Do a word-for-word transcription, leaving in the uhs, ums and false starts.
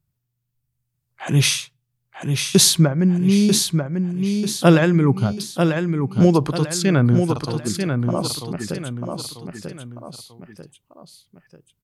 معلش معلش اسمع مني اسمع مني العلم الوكاد العلم الوكاد مو ضبط التصين مو ضبط التصين خلاص محتاج خلاص محتاج خلاص محتاج خلاص محتاج